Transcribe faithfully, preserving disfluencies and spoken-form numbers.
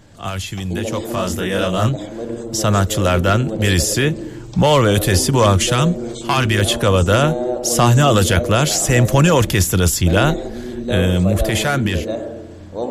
arşivinde çok fazla yer alan sanatçılardan birisi. Mor ve Ötesi bu akşam Harbiye Açık Hava'da sahne alacaklar. Senfoni orkestrasıyla e, muhteşem bir